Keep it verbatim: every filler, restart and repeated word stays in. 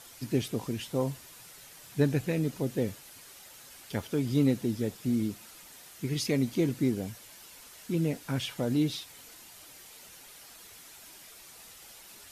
είτε στο Χριστό δεν πεθαίνει ποτέ. Και αυτό γίνεται γιατί η χριστιανική ελπίδα είναι ασφαλής